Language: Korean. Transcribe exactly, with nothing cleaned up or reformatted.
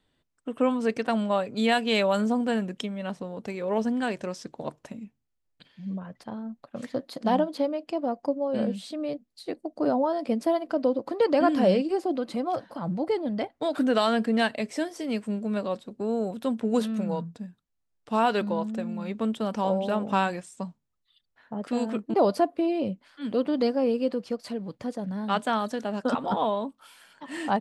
그러면서 이렇게 딱 뭔가 이야기에 완성되는 느낌이라서 되게 여러 생각이 들었을 것 같아. 맞아. 그러면서 제- 응, 나름 재밌게 봤고 뭐 응. 열심히 찍었고 영화는 괜찮으니까 너도 근데 내가 다 응. 얘기해서 너 제목 그거 안 보겠는데? 어, 근데 나는 그냥 액션씬이 궁금해가지고 좀 보고 싶은 것 음, 같아. 봐야 될 것 같아. 뭔가 음, 이번 주나 다음 주에 한번 어, 봐야겠어. 그, 맞아. 그, 근데 어차피 응. 너도 내가 얘기해도 기억 잘 못하잖아. 맞아. 어차피 나 다 까먹어.